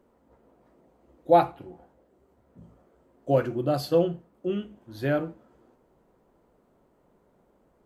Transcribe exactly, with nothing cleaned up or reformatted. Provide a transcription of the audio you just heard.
quatro. Código da ação um zero